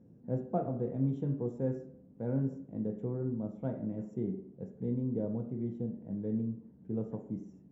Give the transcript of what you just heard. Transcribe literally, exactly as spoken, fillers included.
as part of the admission process parents and their children must write an essay explaining their motivation and learning philosophies